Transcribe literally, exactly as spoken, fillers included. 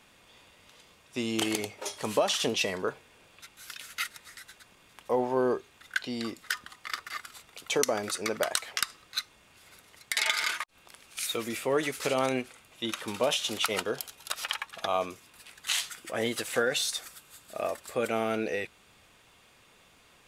the combustion chamber over the turbines in the back. So before you put on the combustion chamber, um, I need to first uh, put on a